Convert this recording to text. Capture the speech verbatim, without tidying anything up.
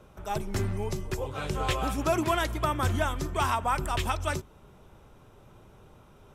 Gari nyonyoni. Ufuberi bona kiba Maria mtu habaka patwa